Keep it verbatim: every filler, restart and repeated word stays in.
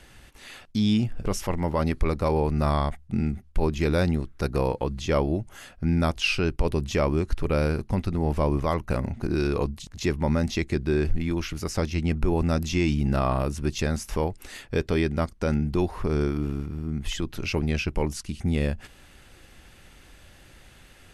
I rozformowanie polegało na podzieleniu tego oddziału na trzy pododdziały, które kontynuowały walkę, gdzie w momencie, kiedy już w zasadzie nie było nadziei na zwycięstwo, to jednak ten duch wśród żołnierzy polskich nie